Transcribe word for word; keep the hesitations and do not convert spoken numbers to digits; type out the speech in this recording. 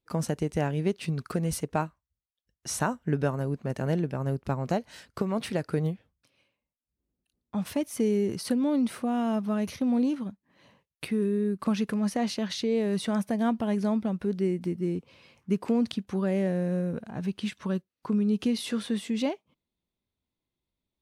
quand ça t'était arrivé, tu ne connaissais pas ça, le burn-out maternel, le burn-out parental. Comment tu l'as connu ? En fait, c'est seulement une fois avoir écrit mon livre que quand j'ai commencé à chercher euh, sur Instagram, par exemple, un peu des, des, des, des comptes qui pourraient, euh, avec qui je pourrais communiquer sur ce sujet,